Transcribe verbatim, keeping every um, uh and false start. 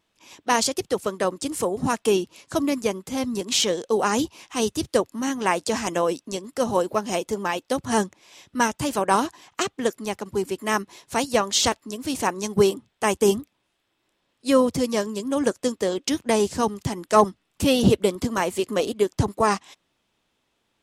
Bà sẽ tiếp tục vận động chính phủ Hoa Kỳ không nên dành thêm những sự ưu ái hay tiếp tục mang lại cho Hà Nội những cơ hội quan hệ thương mại tốt hơn, mà thay vào đó áp lực nhà cầm quyền Việt Nam phải dọn sạch những vi phạm nhân quyền, tai tiếng. Dù thừa nhận những nỗ lực tương tự trước đây không thành công, khi Hiệp định Thương mại Việt-Mỹ được thông qua,